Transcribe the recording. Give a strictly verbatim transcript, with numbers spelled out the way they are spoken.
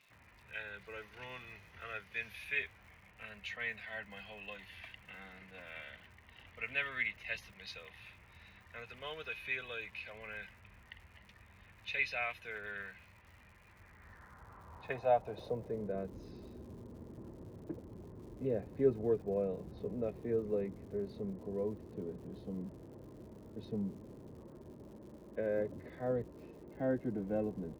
uh, but I've run and I've been fit and trained hard my whole life, and uh, but I've never really tested myself. And at the moment I feel like I want to chase after chase after something that's yeah feels worthwhile, something that feels like there's some growth to it, there's some there's some uh, character character development